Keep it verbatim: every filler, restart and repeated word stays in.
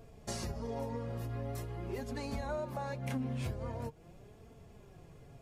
It's beyond my control.